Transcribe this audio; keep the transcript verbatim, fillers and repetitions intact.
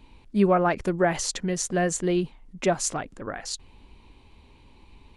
You are like the rest, Miss Leslie, just like the rest.